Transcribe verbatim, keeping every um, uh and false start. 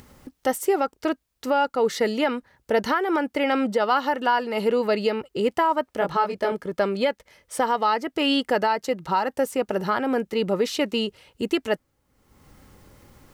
तस्य वक्तृत्वकौशल्यं प्रधानमन्त्रिणं जवाहरलाल् नेहरू वर्यम् एतावत् प्रभावितं कृतं यत् सः वाजपेयी कदाचित् भारतस्य प्रधानमन्त्री भविष्यति इति प्र